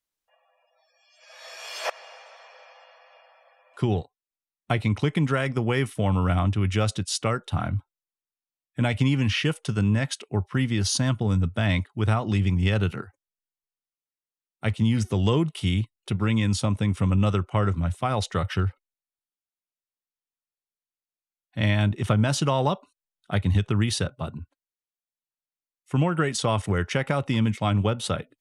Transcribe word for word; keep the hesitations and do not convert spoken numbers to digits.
Cool. I can click and drag the waveform around to adjust its start time. And I can even shift to the next or previous sample in the bank without leaving the editor. I can use the load key to bring in something from another part of my file structure. And if I mess it all up, I can hit the reset button. For more great software, check out the ImageLine website.